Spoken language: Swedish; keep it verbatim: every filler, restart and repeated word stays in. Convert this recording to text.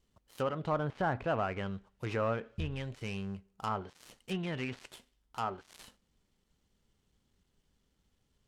Så de tar den säkra vägen och gör ingenting alls. Ingen risk alls.